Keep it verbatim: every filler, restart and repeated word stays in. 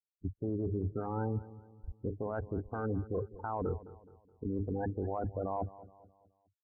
The fingers is drying. This will actually turn into a powder, and you can actually wipe that off